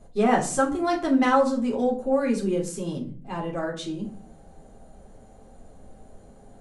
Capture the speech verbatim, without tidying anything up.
Yes, something like the mouths of the old quarries we have seen, added Archie.